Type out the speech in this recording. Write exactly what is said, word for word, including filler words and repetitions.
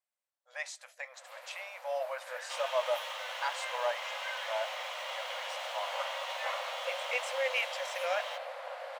list of things to achieve, or was there some other aspiration uh, in the Olympics? It's, it's really interesting. I,